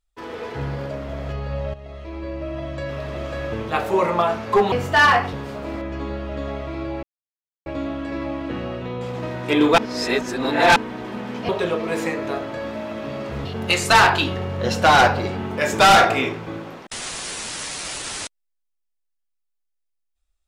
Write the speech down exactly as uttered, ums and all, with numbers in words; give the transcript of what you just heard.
La forma como está aquí. El lugar ¿cómo te lo presenta? Está aquí. Está aquí. Está aquí.